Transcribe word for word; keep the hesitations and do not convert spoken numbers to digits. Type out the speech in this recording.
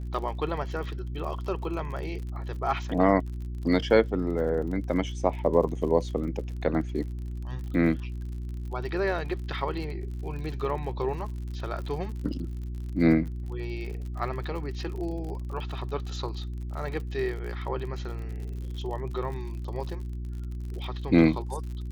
طبعا كل ما تسيبها في التتبيله اكتر كل ما ايه هتبقى احسن كمان. اه انا شايف ال- اللي انت ماشي صح برضه في الوصفة اللي انت بتتكلم فيه. مم. امم وبعد كده جبت حوالي قول مية جرام مكرونه سلقتهم، امم وعلى ما كانوا بيتسلقوا رحت حضرت الصلصه. انا جبت حوالي مثلا سبعمية جرام طماطم وحطيتهم في امم الخلاط،